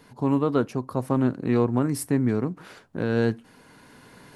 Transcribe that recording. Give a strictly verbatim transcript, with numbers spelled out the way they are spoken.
Bu konuda da çok kafanı yormanı istemiyorum.